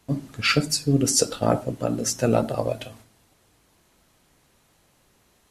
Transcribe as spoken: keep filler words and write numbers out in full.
Geschäftsführer des Zentralverbandes der Landarbeiter.